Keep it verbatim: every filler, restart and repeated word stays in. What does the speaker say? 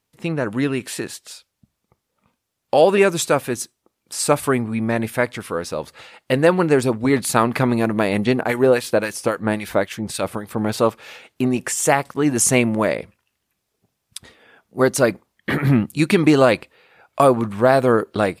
thing that really exists. All the other stuff is suffering we manufacture for ourselves. And then when there's a weird sound coming out of my engine, I realize that I start manufacturing suffering for myself in exactly the same way. Where it's like, you can be like, I would rather like